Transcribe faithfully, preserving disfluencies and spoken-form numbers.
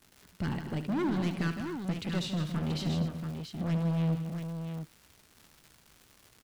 But like normal makeup, like traditional foundation, when you